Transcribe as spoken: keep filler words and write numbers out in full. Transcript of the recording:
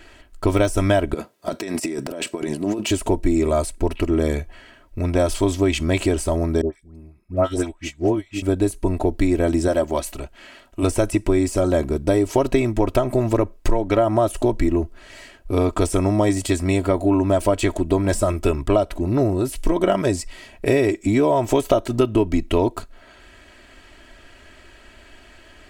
că vrea să meargă. Atenție, dragi părinți, nu vă duceți copiii la sporturile unde ați fost voi șmecheri sau unde și voi și vedeți în copii realizarea voastră. Lăsați-i pe ei să aleagă. Dar e foarte important cum vă programați copilul, că să nu mai ziceți mie că acum lumea face cu domne s-a întâmplat cu... Nu, îți programezi. E, eu am fost atât de dobitoc